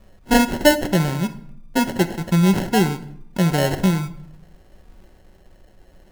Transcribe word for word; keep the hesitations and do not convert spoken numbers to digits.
Went to fetch the man and fixed some new food and rode home.